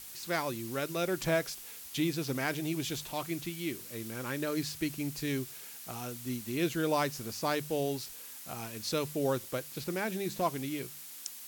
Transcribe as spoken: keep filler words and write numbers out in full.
value, red letter text, Jesus, imagine he was just talking to you. Amen. I know he's speaking to uh, the, the Israelites, the disciples, uh, and so forth, but just imagine he's talking to you.